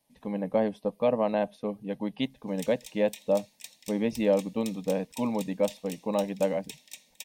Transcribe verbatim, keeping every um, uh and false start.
Kitkumine kahjustab karvanääpsu ja kui kitkumine katki jätta, võib esialgu tunduda, et kulmud ei kasva kunagi tagasi.